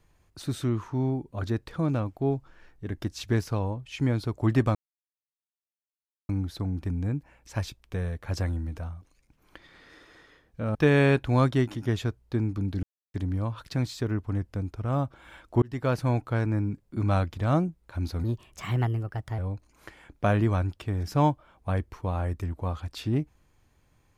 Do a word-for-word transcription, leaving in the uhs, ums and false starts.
수술 후 어제 퇴원하고 이렇게 집에서 쉬면서 골디 방송 듣는 사십 대 가장입니다. 그때 동학에 계셨던 분들을 들으며 학창시절을 보냈던 터라 골디가 선곡하는 음악이랑 감성이 잘 맞는 것 같아요. 빨리 완쾌해서 와이프와 아이들과 같이